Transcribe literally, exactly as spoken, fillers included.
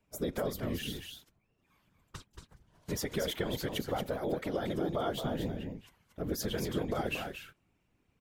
Deitar os bichos. Esse aqui eu acho que é um cento e quatro, é o que lá é nível baixo, né, gente? Talvez seja nível baixo.